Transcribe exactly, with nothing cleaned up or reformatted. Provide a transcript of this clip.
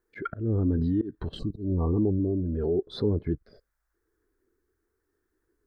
Monsieur Alain Ramadier pour soutenir l'amendement numéro cent vingt-huit.